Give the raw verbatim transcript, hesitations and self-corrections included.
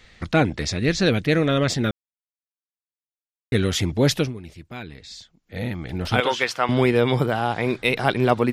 importantes. Ayer se debatieron nada más y nada que los impuestos municipales. Eh, nosotros... Algo que está muy de moda en, en la política